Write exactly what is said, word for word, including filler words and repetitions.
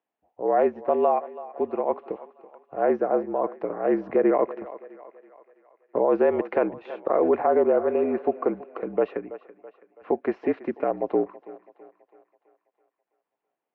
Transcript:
هو عايز يطلع قدرة أكتر، عايز عزم أكتر، عايز جري أكتر. هو زي متكلبش، فأول حاجة بيعملها إيه؟ يفك البشري، يفك السيفتي بتاع الموتور.